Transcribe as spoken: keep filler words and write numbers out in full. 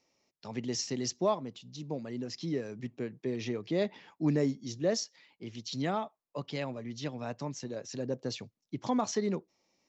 tu as envie de laisser l'espoir, mais tu te dis, bon, Malinowski, euh, but P S G, ok. Unai, il se blesse. Et Vitinha, ok, on va lui dire, on va attendre, c'est, la, c'est l'adaptation. Il prend Marcelino.